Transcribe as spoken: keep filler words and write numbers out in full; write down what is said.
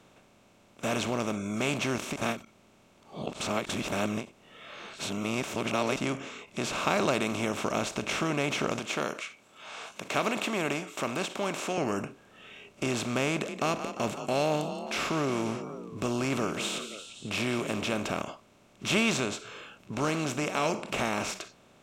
That is one of the major things that is highlighting here for us the true nature of the church. The covenant community, from this point forward, is made up of all true believers, Jew and Gentile. Jesus brings the outcast